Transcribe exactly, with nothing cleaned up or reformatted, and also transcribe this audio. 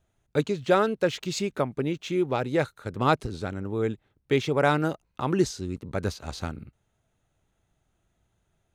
أکِس جان تشخیصی کمپنی چھِ واریاہ خدمات زانن وٲلۍ پیشورانہٕ عملہِ سۭتۍ بدس آسان۔